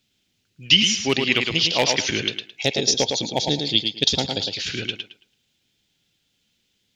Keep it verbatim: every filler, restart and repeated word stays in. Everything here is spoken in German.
Dies wurde jedoch nicht ausgeführt, hätte es doch zum offenen Krieg mit Frankreich geführt.